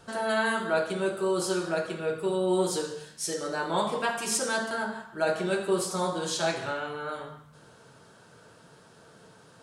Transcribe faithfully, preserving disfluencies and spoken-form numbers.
Voilà qui me cause, voilà qui me cause, c'est mon amant qui est parti ce matin, voilà qui me cause tant de chagrin.